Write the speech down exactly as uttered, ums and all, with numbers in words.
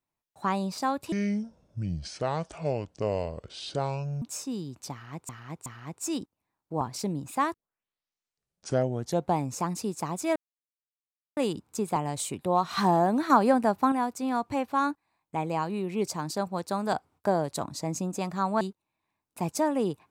欢迎收听米沙头的香气杂杂杂记，我是米沙。在我这本香气杂记里，记载了许多很好用的芳疗精油配方，来疗愈日常生活中的各种身心健康问题。在这里